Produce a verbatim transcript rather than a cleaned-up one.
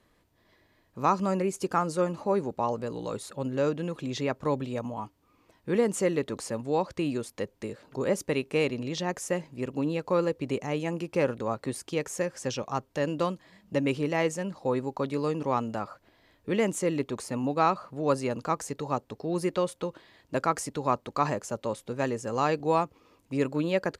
Vahnoin ristikansoin hoivupalvelulois on löytynyt lisää probleemoa. Ylen selityksen vuohti justetti, kun esperikeerin lisäksi virgunjekoille pidi äijänkin kertoa kyskiäkseh se jo attendon de mehiläisen hoivukodiloin Ruandah. Ylen selityksen mukaan vuosien kaksituhattakuusitoista ja kaksituhattakahdeksantoista välisen laigua virgunjekat